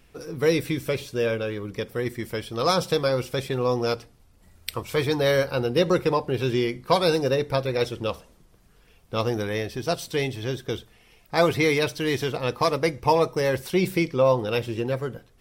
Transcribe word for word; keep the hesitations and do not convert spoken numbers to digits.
Very few fish there now. You would get very few fish. And the last time I was fishing along that, I was fishing there, and the neighbour came up and he says, "You caught anything today, Patrick?" I says, "Nothing. Nothing today." And he says, "That's strange." He says, "Because I was here yesterday," he says, "and I caught a big pollock there, three feet long." And I says, "You never did."